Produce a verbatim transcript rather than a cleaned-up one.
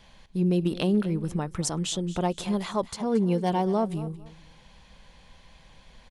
You may be angry with my presumption, but I can't help telling you that I love you.